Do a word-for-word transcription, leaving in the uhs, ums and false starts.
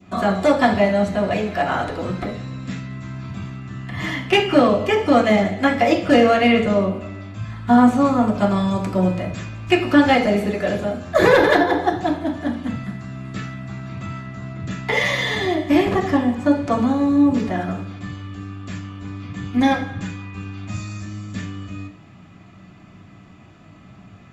ちゃんと考え直した方がいいかなとか思って。結構結構ね、なんか一個言われると、ああそうなのかなとか思って結構考えたりするからさえだからちょっとなーみたいなな。